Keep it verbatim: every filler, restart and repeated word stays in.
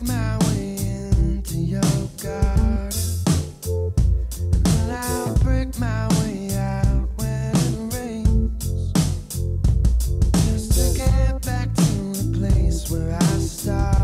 my way into your garden, and then I'll break my way out when it rains, just to get back to the place where I started.